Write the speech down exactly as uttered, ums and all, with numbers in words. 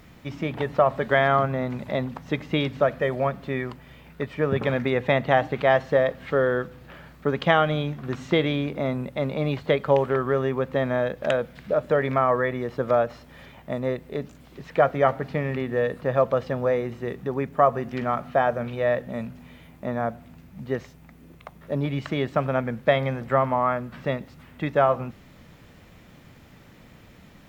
B C gets off the ground and, and succeeds like they want to, it's really going to be a fantastic asset for for the county, the city, and, and any stakeholder really within a, a, a thirty mile radius of us. And it, it, it's got the opportunity to, to help us in ways that, that we probably do not fathom yet. And, and I just, an E D C is something I've been banging the drum on since two thousand